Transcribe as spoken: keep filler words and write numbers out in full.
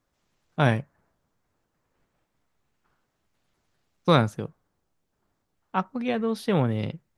はい。そうなんですよ。アコギはどうしてもね、